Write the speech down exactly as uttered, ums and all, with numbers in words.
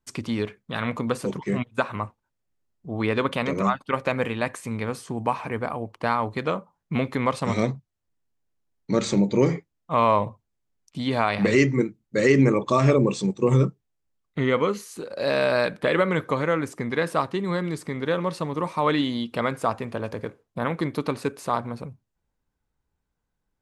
كتير يعني، ممكن بس اوكي. تروحهم زحمه، ويا دوبك يعني انت لو تمام. عايز تروح تعمل ريلاكسنج بس وبحر بقى وبتاع وكده، ممكن مرسى مطروح. اها. مرسى مطروح. اه فيها يعني. بعيد من بعيد من القاهرة مرسى مطروح ده؟ هي بص آه تقريبا من القاهرة لاسكندرية ساعتين، وهي من اسكندرية لمرسى مطروح حوالي كمان ساعتين ثلاثة كده، يعني ممكن توتال ست ساعات مثلا.